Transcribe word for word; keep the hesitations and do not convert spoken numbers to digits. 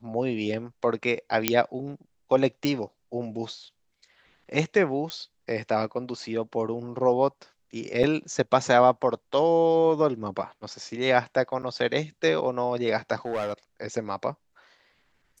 Muy bien, porque había un colectivo, un bus. Este bus estaba conducido por un robot y él se paseaba por todo el mapa. No sé si llegaste a conocer este o no llegaste a jugar ese mapa.